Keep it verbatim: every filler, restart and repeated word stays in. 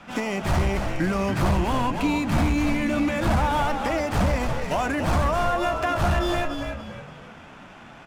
थे लोगों की भीड़ में लाते थे और